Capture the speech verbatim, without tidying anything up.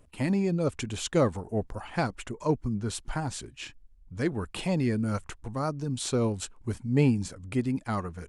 canny enough to discover or perhaps to open this passage. They were canny enough to provide themselves with means of getting out of it.